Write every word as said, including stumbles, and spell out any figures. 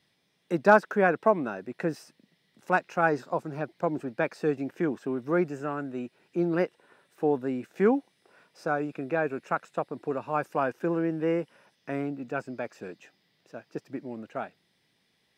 It does create a problem though, because flat trays often have problems with back surging fuel. So we've redesigned the inlet for the fuel, so you can go to a truck stop and put a high flow filler in there and it doesn't back surge. So just a bit more on the tray.